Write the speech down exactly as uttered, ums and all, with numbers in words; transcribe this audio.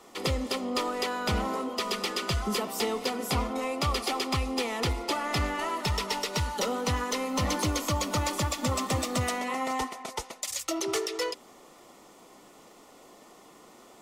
Đêm không ngồi ấm dập dìu cơn sóng ngây ngô trong anh nhẹ lúc qua tựa gà để ngủ chiều xuống qua sắc hương thanh nghe.